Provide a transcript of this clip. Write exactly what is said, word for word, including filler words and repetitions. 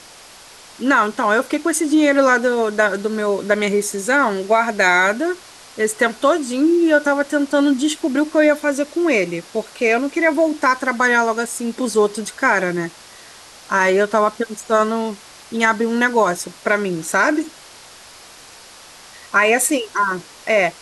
Não, então, eu fiquei com esse dinheiro lá do, da, do meu, da minha rescisão guardada esse tempo todinho e eu tava tentando descobrir o que eu ia fazer com ele, porque eu não queria voltar a trabalhar logo assim pros outros de cara, né? Aí eu tava pensando em abrir um negócio pra mim, sabe? Aí assim, ah, é.